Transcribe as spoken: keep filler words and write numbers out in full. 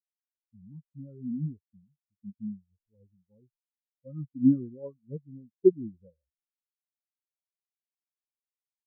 "You must marry an Englishman," he continued with rising voice. "Why don't you marry Lord Reginald Sidley's heir?"